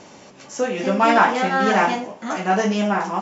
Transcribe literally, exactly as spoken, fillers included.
So you don't mind lah, Candy lah, another name lah, hor.